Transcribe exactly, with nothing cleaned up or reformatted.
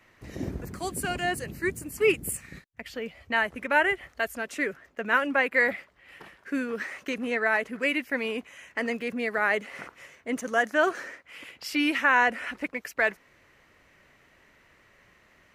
with cold sodas and fruits and sweets. Actually, now I think about it, that's not true. The mountain biker who gave me a ride, who waited for me and then gave me a ride into Leadville, she had a picnic spread.